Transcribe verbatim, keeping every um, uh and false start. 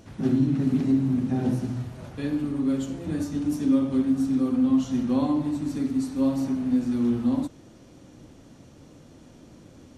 Părinte binecuvântează. Pentru rugăciunile Sfinților Părinților noștri, Doamne Iisuse Hristoase, Dumnezeul nostru,